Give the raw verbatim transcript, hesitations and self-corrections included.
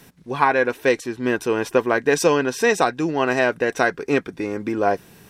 how that affects his mental and stuff like that. So in a sense, I do want to have that type of empathy and be like,